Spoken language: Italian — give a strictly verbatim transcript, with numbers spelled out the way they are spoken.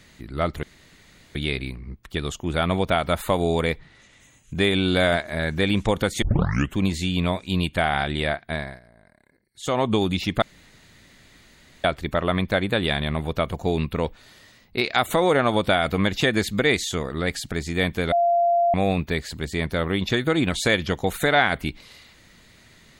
l'altro ieri, chiedo scusa, hanno votato a favore del, eh, dell'importazione tunisino in Italia. Eh, sono dodici, altri parlamentari italiani hanno votato contro e a favore hanno votato Mercedes Bresso, l'ex presidente della Monte, ex presidente della provincia di Torino, Sergio Cofferati,